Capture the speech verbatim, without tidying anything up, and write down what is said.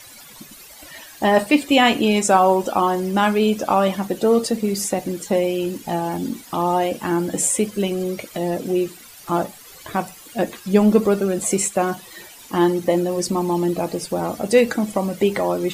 Uh, fifty-eight years old, I'm married, I have a daughter who's seventeen, um, I am a sibling, uh, with, I have a younger brother and sister, and then there was my mum and dad as well. I do come from a big Irish